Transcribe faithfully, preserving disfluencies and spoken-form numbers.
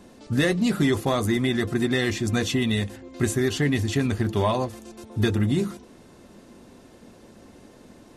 Для одних ее фазы имели определяющее значение при совершении священных ритуалов, для других